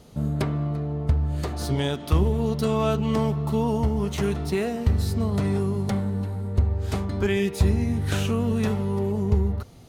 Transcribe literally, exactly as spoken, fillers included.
Сметут в одну кучу тесную, притихшую